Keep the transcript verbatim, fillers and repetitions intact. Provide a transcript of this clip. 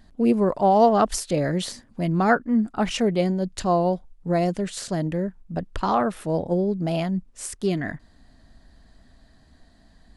We were all upstairs when Martin ushered in the tall, rather slender, but powerful old man, Skinner.